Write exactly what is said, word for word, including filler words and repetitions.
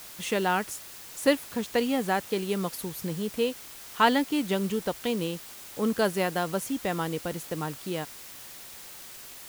Martial arts सिर्फ खश्तरिया ज़ात के लिए मखसूस नहीं थे, हालांकि जंगजू तबक़े ने उनका ज़्यादा वसी पैमाने पर इस्तेमाल किया।